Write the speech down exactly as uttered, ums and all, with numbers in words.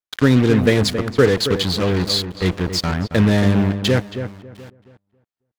screened in advance for critics, which is always a good sign. And then Jeff